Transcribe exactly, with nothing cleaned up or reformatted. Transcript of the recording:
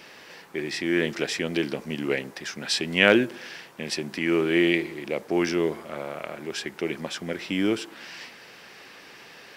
es decir, de la inflación del dos mil veinte. Es una señal en el sentido del apoyo a los sectores más sumergidos.